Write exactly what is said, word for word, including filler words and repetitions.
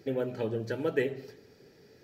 one थाउजंडच्या मध्ये